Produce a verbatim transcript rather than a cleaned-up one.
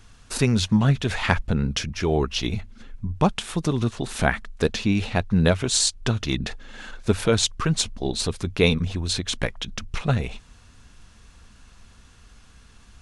Things might have happened to Georgie, but for the little fact that he had never studied the first principles of the game he was expected to play.